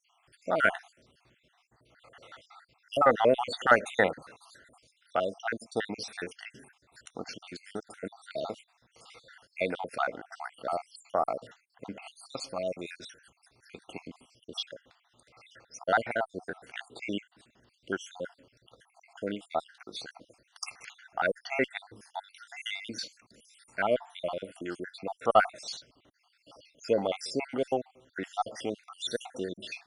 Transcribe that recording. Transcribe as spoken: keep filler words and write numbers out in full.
Alright. Alright, let's try ten. five times ten is fifty, which is twenty-five. I know five and twenty-five is five. And plus five is fifteen percent. So I have here fifteen percent, twenty-five percent. I've taken these out of the original price. So my single reduction percentage